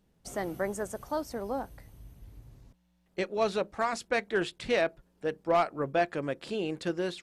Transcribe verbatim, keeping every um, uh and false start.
brings us a closer look. It was a prospector's tip that brought Rebecca McKean to this